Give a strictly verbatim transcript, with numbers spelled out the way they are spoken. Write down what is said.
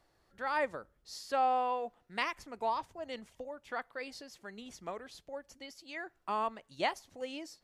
driver. So Max McLaughlin in four truck races for Nice Motorsports this year? Um, yes, please.